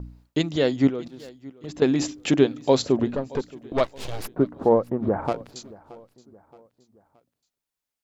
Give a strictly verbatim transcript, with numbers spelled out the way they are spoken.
In their eulogies, Mister Lee's children also recounted what she stood for in their hearts.